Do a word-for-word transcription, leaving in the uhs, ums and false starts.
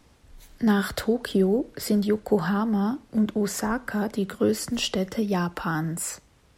Nach Tokio sind Yokohama und Osaka die größten Städte Japans.